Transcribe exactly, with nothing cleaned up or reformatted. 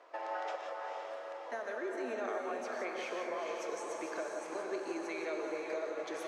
Now, the reason, you know, I wanted to create short models was because it's a little bit easier, you know, to wake up and just